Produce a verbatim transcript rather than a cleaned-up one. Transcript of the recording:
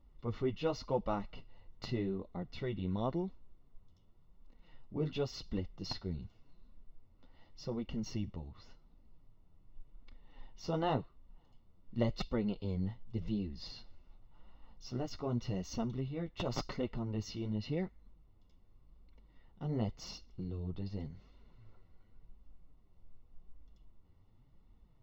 But if we just go back to our three D model, we'll just split the screen so we can see both. So now let's bring in the views. So let's go into assembly here, just click on this unit here and let's load it in.